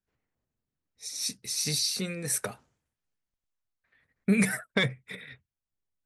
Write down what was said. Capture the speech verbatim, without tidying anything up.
し、失神ですか？